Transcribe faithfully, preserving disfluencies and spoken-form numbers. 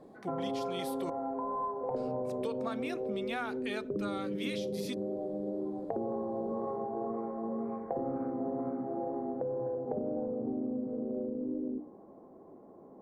публичной истории. В тот момент меня эта вещь действительно...